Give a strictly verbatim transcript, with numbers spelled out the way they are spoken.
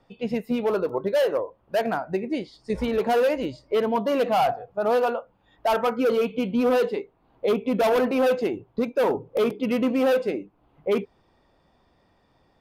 TCC বলে দেবো, ঠিক আছে তো? দেখ না, দেখেছিস সিসি লেখা দেখেছিস, এর মধ্যেই লেখা আছে, তার হয়ে গেল। তারপর কি হয়েছে, এইটটি ডি হয়েছে, এইটটি ডবল ডি হয়েছে, ঠিক তো? এইটটি ডিডিবি হয়েছে,